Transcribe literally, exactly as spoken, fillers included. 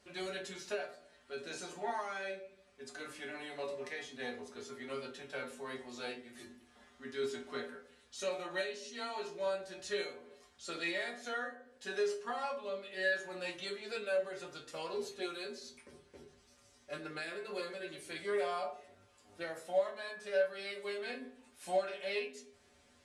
I'm doing it two steps, but this is why it's good if you don't know your multiplication tables, because if you know that two times four equals eight, you can reduce it quicker. So the ratio is one to two. So the answer to this problem is when they give you the numbers of the total students and the men and the women, and you figure it out, there are four men to every eight women, four to eight.